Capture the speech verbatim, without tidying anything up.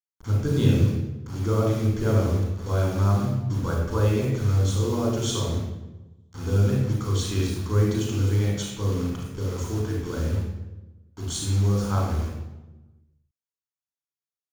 An opinion regarding the piano by a man who by playing can earn so large a sum, and earn it because he is the greatest living exponent of pianoforte playing, would seem worth having.